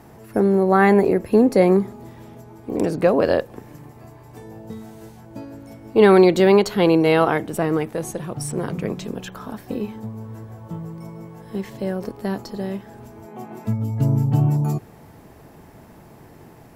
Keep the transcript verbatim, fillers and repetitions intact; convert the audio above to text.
from the line that you're painting, you can just go with it. You know, when you're doing a tiny nail art design like this, it helps to not drink too much coffee. I failed at that today.